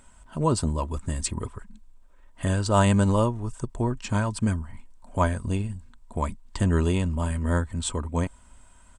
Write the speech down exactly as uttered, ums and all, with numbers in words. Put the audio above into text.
I was in love with Nancy Rufford, as I am in love with the poor child's memory, quietly and quite tenderly in my American sort of way.